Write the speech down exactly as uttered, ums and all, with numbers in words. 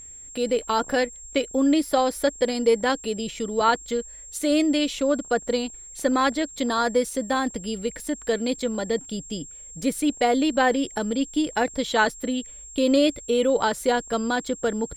दे द्हाके दे आखर ते उन्नी सौ सत्तरें दे द्हाके दी शुरुआत च सेन दे शोधपत्रें समाजक चुनाऽ दे सिद्धांत गी विकसत करने च मदद कीती, जिस्सी पैह्‌ली बारी अमरीकी अर्थशास्त्री केनेथ एरो आसेआ कम्मा च प्रमुखता दित्ती गेई।